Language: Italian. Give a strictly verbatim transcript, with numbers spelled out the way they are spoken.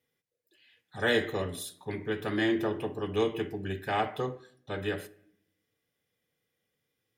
Records, completamente autoprodotto e pubblicato da Diafanic.